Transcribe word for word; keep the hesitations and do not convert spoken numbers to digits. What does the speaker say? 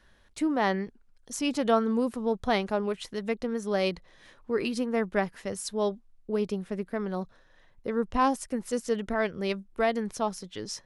Two men, seated on the movable plank on which the victim is laid, were eating their breakfasts while waiting for the criminal. The repast consisted apparently of bread and sausages.